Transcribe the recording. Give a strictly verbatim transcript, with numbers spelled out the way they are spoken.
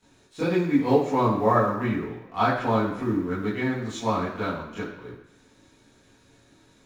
Setting the Ultron wire reel, I climbed through and began to slide down gently.